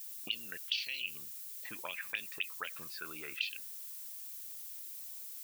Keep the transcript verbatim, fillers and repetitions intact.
in the chain to authentic reconciliation.